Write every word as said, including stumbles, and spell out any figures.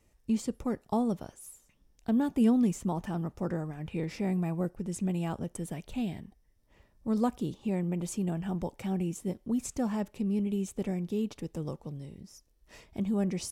You support all of us. I'm not the only small-town reporter around here sharing my work with as many outlets as I can. We're lucky here in Mendocino and Humboldt counties that we still have communities that are engaged with the local news and who understand